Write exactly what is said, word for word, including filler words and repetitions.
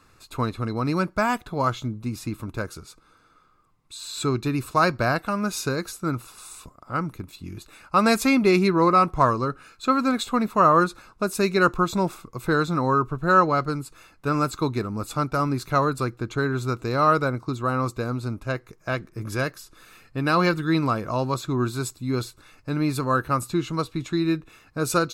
twenty twenty-one, he went back to Washington, D C from Texas. So did he fly back on the sixth? Then f- I'm confused. On that same day, he rode on Parler. So over the next twenty-four hours, let's say get our personal f- affairs in order, prepare our weapons, then let's go get them. Let's hunt down these cowards like the traitors that they are. That includes rhinos, Dems, and tech ag- execs. And now we have the green light. All of us who resist the U S enemies of our Constitution must be treated as such.